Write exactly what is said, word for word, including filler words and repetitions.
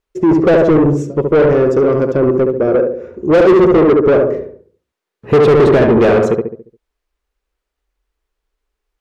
these questions beforehand, so we don't have time to think about it. What is your favorite book? Hitchhiker's Guide to the Galaxy.